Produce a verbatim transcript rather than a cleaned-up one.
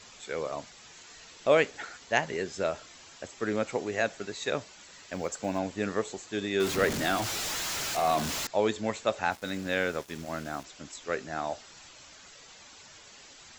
So, um, all right, that is uh, that's pretty much what we had for this show and what's going on with Universal Studios right now. Um, always more stuff happening there. There'll be more announcements right now.